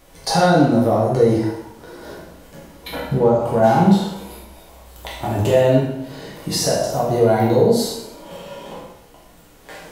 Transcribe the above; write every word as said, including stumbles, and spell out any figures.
turn the, the work round, and again you set up your angles.